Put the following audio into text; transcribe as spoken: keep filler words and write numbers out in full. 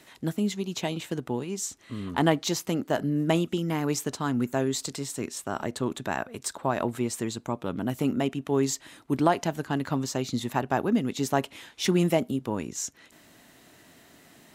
nothing's really changed for the boys. Mm. And I just think that maybe now is the time with those statistics that I talked about. It's quite obvious there's a problem. And I think maybe boys would like to have the kind of conversations we've had about women, which is like, should we invent new boys?